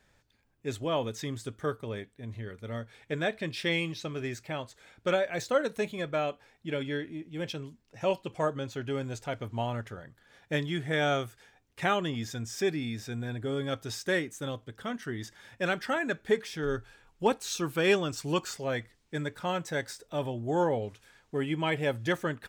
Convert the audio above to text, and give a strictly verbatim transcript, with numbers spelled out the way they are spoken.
as well that seems to percolate in here that are, and that can change some of these counts. But I, I started thinking about, you know, you're, you mentioned health departments are doing this type of monitoring, and you have counties and cities, and then going up to states, then up to countries. And I'm trying to picture what surveillance looks like in the context of a world where you might have different